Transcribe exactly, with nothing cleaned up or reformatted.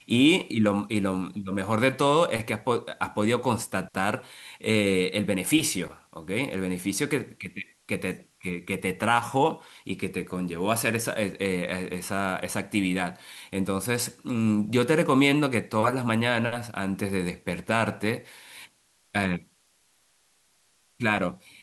Y, y lo, y lo- lo mejor de todo es que has, po- has podido constatar eh, el beneficio, ¿ok? El beneficio que, que te, que te, que- que te trajo y que te conllevó a hacer esa, eh, eh, esa, esa actividad. Entonces, mm, yo te recomiendo que todas las mañanas, antes de despertarte, eh, claro.